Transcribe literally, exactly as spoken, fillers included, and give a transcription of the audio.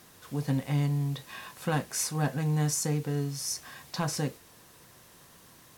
with an end, flex rattling their sabers, tussock